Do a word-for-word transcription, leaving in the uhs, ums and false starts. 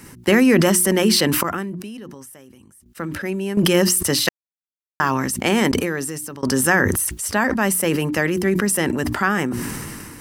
They're your destination for unbeatable savings, from premium gifts to flowers and irresistible desserts. Start by saving thirty-three percent with Prime.